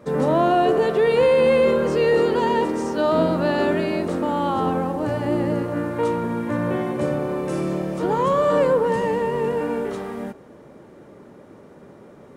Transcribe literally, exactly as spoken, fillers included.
For the dreams you left so very far away, fly away.